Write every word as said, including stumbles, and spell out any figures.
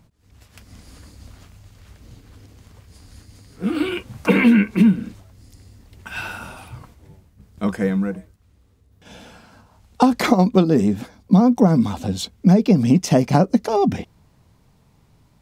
Okay, I'm ready. I can't believe my grandmother's making me take out the garbage.